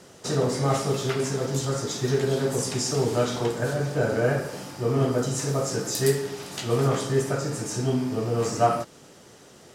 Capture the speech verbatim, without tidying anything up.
osmnáctého července dva tisíce dvacet čtyři vydane pod spisovou značkou R M T V lomeno dva tisíce dvacet tři lomeno čtyři sta třicet sedm lomeno Z A P.